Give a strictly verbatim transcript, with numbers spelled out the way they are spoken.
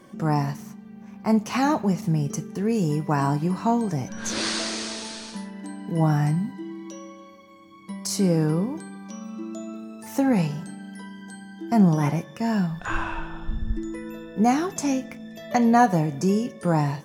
breath, and count with me to three while you hold it. One, two, three, and let it go. Now take another deep breath